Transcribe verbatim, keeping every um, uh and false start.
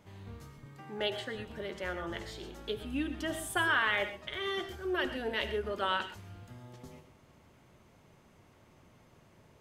make sure you put it down on that sheet. If you decide, eh, I'm not doing that Google Doc,